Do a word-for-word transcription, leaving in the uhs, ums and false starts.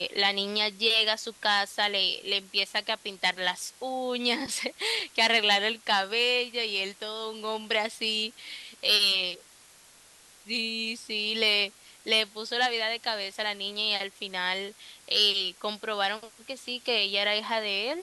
la niña llega a su casa, le, le empieza que a pintar las uñas, que a arreglar el cabello, y él todo un hombre así, eh, sí, sí, le, le puso la vida de cabeza a la niña, y al final eh, comprobaron que sí, que ella era hija de él,